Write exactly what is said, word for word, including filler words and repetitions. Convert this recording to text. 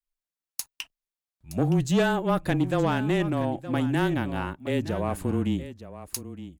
Mũhunjia wa kanitha wa Neno Maina Ng'ang'a enja wa bũrũri.